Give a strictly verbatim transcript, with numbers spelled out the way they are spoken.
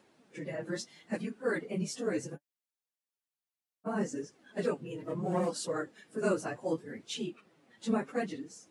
Mister Danvers, have you heard any stories of advices? I don't mean of a moral sort, for those I hold very cheap. To my prejudice,